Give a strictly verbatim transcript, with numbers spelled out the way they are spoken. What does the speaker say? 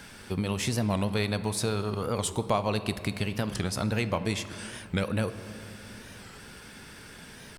Miloši Zemanovi, nebo se rozkopávaly kytky, který tam přines Andrej Babiš. Ne, ne,